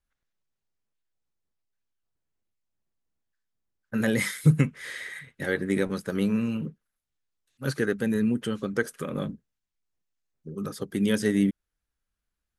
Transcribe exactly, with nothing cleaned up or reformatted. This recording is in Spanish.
Ándale. A ver, digamos, también, no es que depende mucho del contexto, ¿no? Las opiniones se dividen.